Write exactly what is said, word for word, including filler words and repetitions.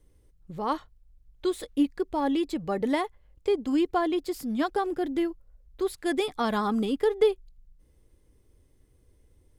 वाह्, तुस इक पाली च बडलै ते दूई पाली च स'ञां कम्म करदे ओ! तुस कदें आराम नेईं करदे?